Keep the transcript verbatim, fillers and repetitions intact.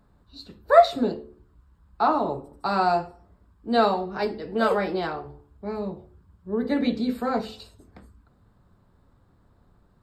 Just a freshman. Oh, uh, no, I, not right now. Oh, we're gonna be defreshed.